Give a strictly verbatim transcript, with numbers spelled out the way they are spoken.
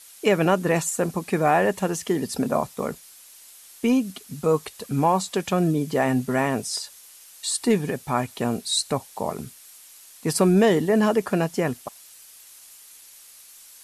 Även adressen på kuvertet hade skrivits med dator. Big Booked Masterton Media and Brands, Stureparken, Stockholm. Det som möjligen hade kunnat hjälpa